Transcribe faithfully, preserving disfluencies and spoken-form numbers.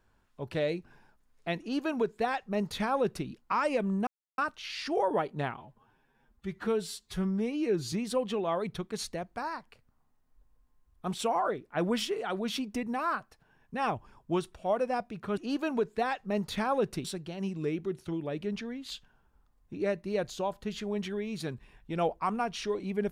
Okay? And even with that mentality, I am not, not sure right now, because to me, Azeez Ojulari took a step back. I'm sorry. I wish he, I wish he did not. Now, was part of that because even with that mentality, again, he labored through leg injuries. He had, he had soft tissue injuries. And, you know, I'm not sure even if